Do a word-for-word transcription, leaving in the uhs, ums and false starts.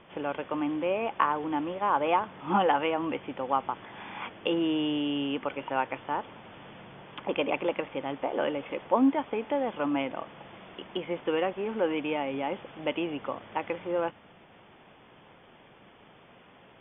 se lo recomendé a una amiga, a Bea. Hola Bea, un besito guapa. Y porque se va a casar y quería que le creciera el pelo. Y le dije, ponte aceite de romero. Y, y si estuviera aquí os lo diría ella, es verídico. Ha crecido bastante.